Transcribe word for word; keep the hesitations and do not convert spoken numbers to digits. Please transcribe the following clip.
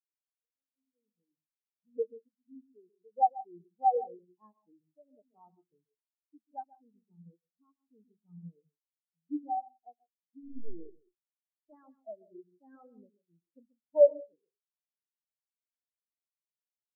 Because it produces directly, slowly, actions, cinematography, production designers, costume designers, V F X gurus, sound editors, sound mixers, composers.